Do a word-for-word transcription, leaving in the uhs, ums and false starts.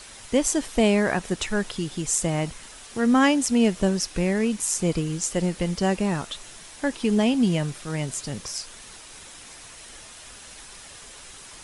"This affair of the turkey," he said, "reminds me of those buried cities that have been dug out. Herculaneum, for instance."